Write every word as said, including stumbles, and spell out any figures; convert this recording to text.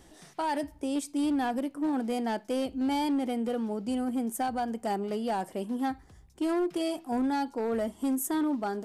ਭਾਰਤ ਦੇਸ਼ ਦੀ ਨਾਗਰਿਕ ਹੋਣ ਦੇ ਨਾਤੇ मैं नरेंद्र मोदी ਨੂੰ ਹਿੰਸਾ ਬੰਦ ਕਰਨ ਲਈ ਆਖ ਰਹੀ ਹਾਂ, क्योंकि उन्हां कोल हिंसा नूं बंद